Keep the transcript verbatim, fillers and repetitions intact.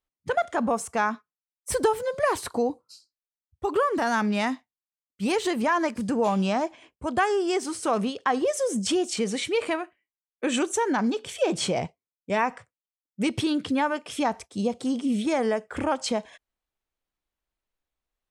To Matka Boska. W cudownym blasku. Pogląda na mnie. Bierze wianek w dłonie, podaje Jezusowi, a Jezus dziecię z uśmiechem rzuca na mnie kwiecie. Jak wypiękniałe kwiatki, jak ich wiele, krocie,